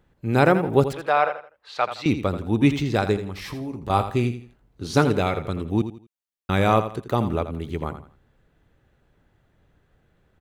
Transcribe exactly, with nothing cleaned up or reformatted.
نرم ؤتھرٕ دار سبزی بند گوبی چھِ زیادٕ مشہوٗر باقٕے زنٛگہٕ دار بند گوبی نایاب تہٕ کم لبنہٕ یِوان۔